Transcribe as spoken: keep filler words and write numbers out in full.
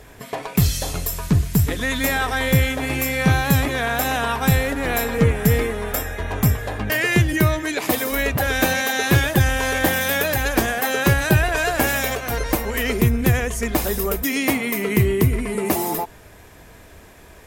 يا ليل يا عيني يا عيني يا ليل اليوم الحلو ده وايه الناس الحلوه دي